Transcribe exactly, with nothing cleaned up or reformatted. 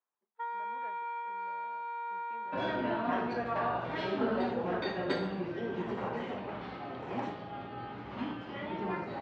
Mijn moeder in, uh, toen de kinderen...